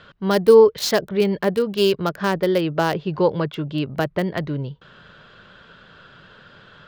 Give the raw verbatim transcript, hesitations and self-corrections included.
ꯃꯗꯨ ꯁꯛꯔꯤꯟ ꯑꯗꯨꯒꯤ ꯃꯈꯥꯗ ꯂꯩꯕ ꯍꯤꯒꯣꯛ ꯃꯆꯨꯒꯤ ꯕꯇꯟ ꯑꯗꯨꯅꯤ꯫